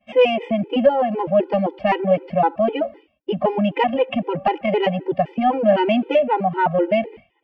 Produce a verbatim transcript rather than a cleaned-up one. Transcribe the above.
ese sentido hemos vuelto a mostrar nuestro apoyo y comunicarles que por parte de la Diputación nuevamente vamos a volver